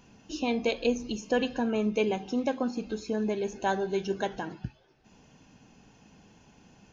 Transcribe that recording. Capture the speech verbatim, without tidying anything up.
La vigente es históricamente la quinta Constitución del estado de Yucatán.